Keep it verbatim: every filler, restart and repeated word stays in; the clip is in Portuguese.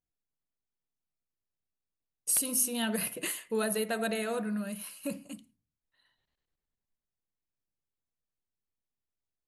Sim, sim, agora, o azeite agora é ouro, não é?